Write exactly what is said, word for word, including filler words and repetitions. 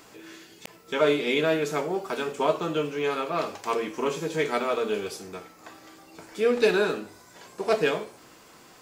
제가 이 에이 나인을 사고 가장 좋았던 점 중에 하나가 바로 이 브러쉬 세척이 가능하다는 점이었습니다. 자, 끼울 때는 똑같아요.